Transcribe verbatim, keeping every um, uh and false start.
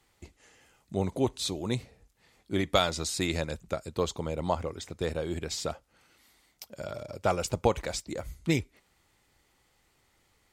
mun kutsuuni ylipäänsä siihen, että, että olisiko meidän mahdollista tehdä yhdessä ää, tällaista podcastia. Niin.